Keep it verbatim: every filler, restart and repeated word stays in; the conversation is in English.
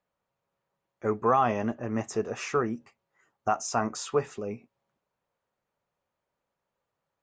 O'Brien emitted a shriek that sank swiftly.